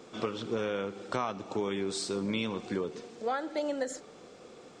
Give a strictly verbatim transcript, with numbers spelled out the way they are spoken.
Par kādu, ko jūs mīlat ļoti? One thing in this